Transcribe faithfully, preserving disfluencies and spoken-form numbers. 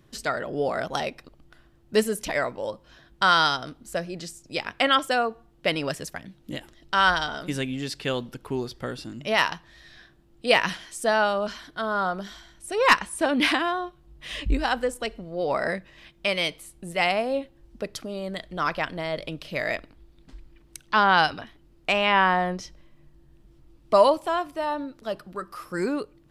start a war. Like, this is terrible. Um, so he just, yeah. And also, Benny was his friend. Yeah. Um, He's like, you just killed the coolest person. Yeah. Yeah. So, um, so yeah. So now you have this, like, war, and it's Zay between Knockout Ned and Carrot. Um, and both of them, like, recruit